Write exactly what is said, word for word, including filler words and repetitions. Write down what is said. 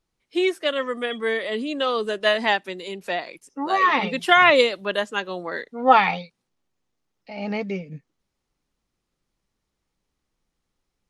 he's gonna remember, and he knows that that happened. In fact, right? Like, you could try it, but that's not gonna work. Right, and it didn't.